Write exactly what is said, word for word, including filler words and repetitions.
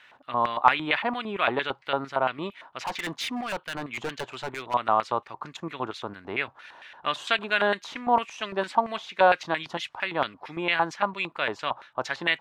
어, 아이의 할머니로 알려졌던 사람이 사실은 친모였다는 유전자 조사 결과가 나와서 더 큰 충격을 줬었는데요. 어, 수사기관은 친모로 추정된 성모 씨가 지난 이천십팔 년 구미의 한 산부인과에서 어, 자신의